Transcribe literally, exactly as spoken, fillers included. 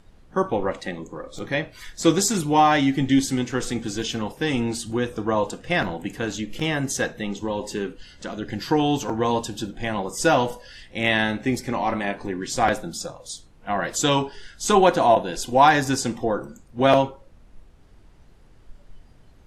purple rectangle grows, okay? So this is why you can do some interesting positional things with the relative panel, because you can set things relative to other controls or relative to the panel itself, and things can automatically resize themselves. All right, so, so what to all this? Why is this important? Well,